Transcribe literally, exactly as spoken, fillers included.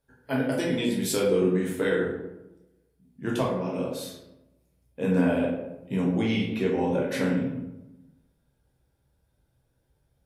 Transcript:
I, I think it needs to be said, though, to be fair, you're talking about us, and that, you know, we give all that training.